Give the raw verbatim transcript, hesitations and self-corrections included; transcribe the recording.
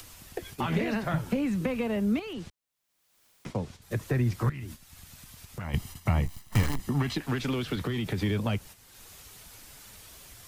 On his terms. He's bigger than me. Oh, instead he's greedy. Right, right. Yeah. Richard, Richard Lewis was greedy because he didn't like